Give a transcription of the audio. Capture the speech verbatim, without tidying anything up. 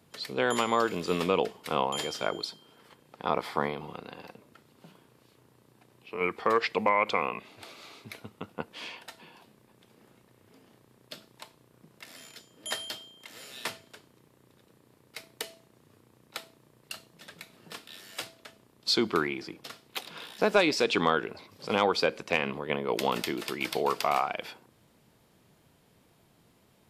So there are my margins in the middle. Oh, I guess I was out of frame on that. So push the button. Super easy. So that's how you set your margins. So now we're set to ten. We're going to go one, two, three, four, five.